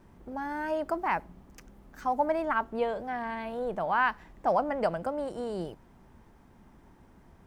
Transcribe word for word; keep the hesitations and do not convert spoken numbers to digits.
ไม่ก็แบบเขาก็ไม่ได้รับเยอะไงแต่ว่าแต่ว่ามันเดี๋ยวมันก็มีอีก